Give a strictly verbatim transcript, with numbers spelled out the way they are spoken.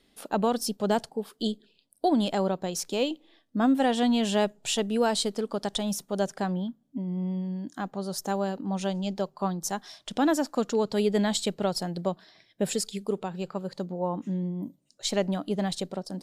aborcji, podatków i Unii Europejskiej. Mam wrażenie, że przebiła się tylko ta część z podatkami, a pozostałe może nie do końca. Czy Pana zaskoczyło to jedenaście procent, bo we wszystkich grupach wiekowych to było średnio jedenaście procent